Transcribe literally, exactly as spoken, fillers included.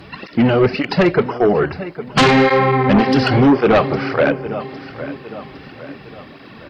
You know, if you take a chord and you just move it up a fret,